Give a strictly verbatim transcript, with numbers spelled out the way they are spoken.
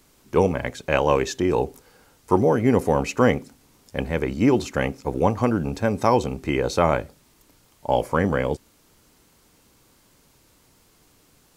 Domax alloy steel for more uniform strength and have a yield strength of one hundred ten thousand P S I. All frame rails